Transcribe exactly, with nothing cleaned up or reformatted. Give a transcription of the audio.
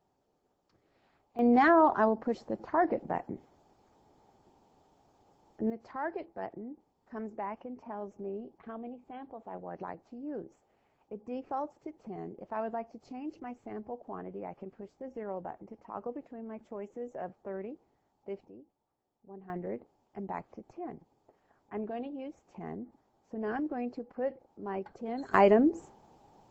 And now I will push the target button. And the target button comes back and tells me how many samples I would like to use. It defaults to ten. If I would like to change my sample quantity, I can push the zero button to toggle between my choices of thirty, fifty, one hundred, and back to ten. I'm going to use ten. So now I'm going to put my ten items